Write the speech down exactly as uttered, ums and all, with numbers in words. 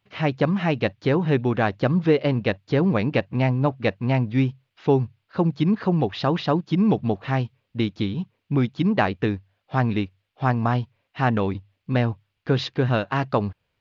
hai chấm hai gạch chéo hebora chấm vn gạch chéo ngoãn gạch ngang ngọc gạch ngang duy, phone không chín không một sáu sáu chín một một hai, địa chỉ mười chín Đại Từ, Hoàng Liệt, Hoàng Mai, Hà Nội, mail kerskh a